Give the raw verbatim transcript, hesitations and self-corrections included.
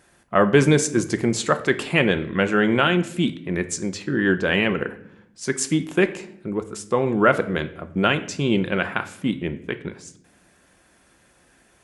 Our business is to construct a cannon measuring nine feet in its interior diameter, six feet thick, and with a stone revetment of nineteen and a half feet in thickness.